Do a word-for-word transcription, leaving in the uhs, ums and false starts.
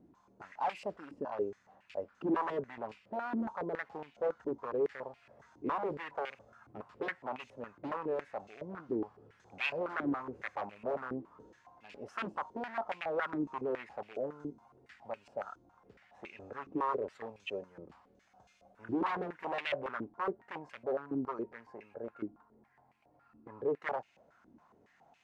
Ang isa't isa ay, ay kilala bilang pinakamalaking pork operator, innovator at pork management pioneer sa buong mundo dahil naman sa pamumuno ng isang sa pinakamayamang Pinoy sa buong bansa, si Enrique Razon Junior Hindi naman kilala bilang pork king sa buong mundo itong si Enrique. Enrique